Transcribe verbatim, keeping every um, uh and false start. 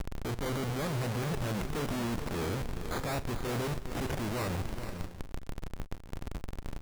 Episode one hundred thirty-eight, Skype recording sixty-one.